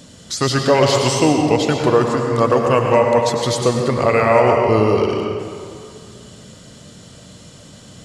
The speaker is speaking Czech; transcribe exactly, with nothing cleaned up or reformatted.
Jste říkal, že to jsou vlastně projekty na rok, na dva, pak se přestaví ten areál.